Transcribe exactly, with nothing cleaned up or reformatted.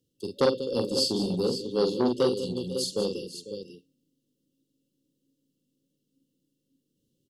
The top of the cylinder was rotating in its body.